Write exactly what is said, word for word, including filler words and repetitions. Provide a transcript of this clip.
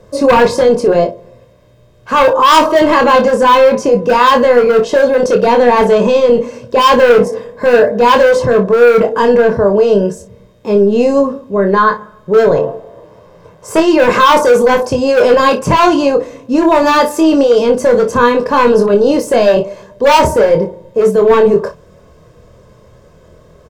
who are sent to it. How often have I desired to gather your children together as a hen gathers her, gathers her brood under her wings, and you were not willing. See, your house is left to you, and I tell you, you will not see me until the time comes when you say, blessed is the one who comes